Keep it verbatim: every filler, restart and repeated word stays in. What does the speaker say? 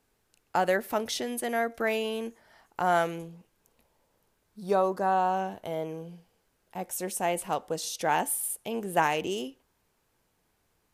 other functions in our brain. Um, yoga and exercise help with stress, anxiety.